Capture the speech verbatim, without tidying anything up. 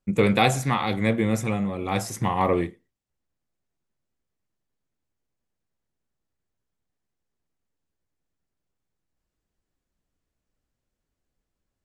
انت انت عايز تسمع اجنبي مثلا ولا عايز تسمع عربي؟